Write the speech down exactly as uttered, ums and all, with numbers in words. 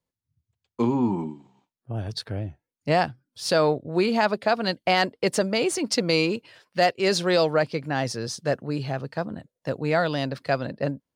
Ooh. Wow, that's great. Yeah. So we have a covenant, and it's amazing to me that Israel recognizes that we have a covenant, that we are a land of covenant. And